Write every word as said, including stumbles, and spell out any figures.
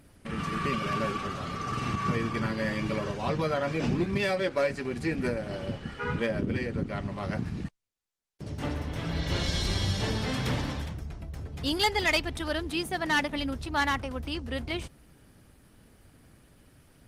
அப்படின்னு சொல்லிட்டு எங்களை எல்லாம் இது பண்ணுறாங்க. இதுக்கு நாங்கள் எங்களோட வாழ்வாதாரமே முழுமையாகவே பாதிச்சு போயிடுச்சு இந்த விலையேற்ற காரணமாக. இங்கிலாந்தில் நடைபெற்று வரும் ஜி செவன் நாடுகளின் உச்சி மாநாட்டை ஒட்டி பிரிட்டிஷ்